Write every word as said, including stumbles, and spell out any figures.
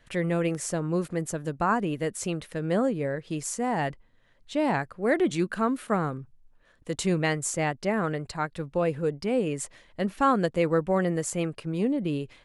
After noting some movements of the body that seemed familiar, he said, "Jack, where did you come from?" The two men sat down and talked of boyhood days and found that they were born in the same community